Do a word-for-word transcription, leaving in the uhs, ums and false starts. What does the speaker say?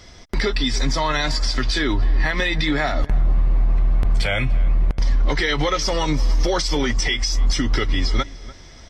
Cookies and someone asks for two. How many do you have? Ten. Okay, what if someone forcefully takes two cookies?